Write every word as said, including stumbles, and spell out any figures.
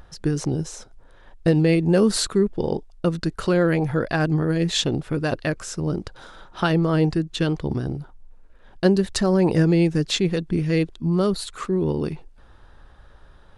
business and made no scruple of declaring her admiration for that excellent, high-minded gentleman, and of telling Emmy that she had behaved most cruelly.